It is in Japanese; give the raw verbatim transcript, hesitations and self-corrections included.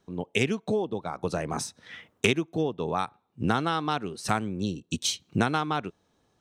の L コードがございます。L コードはななまるさんにいち、ななまる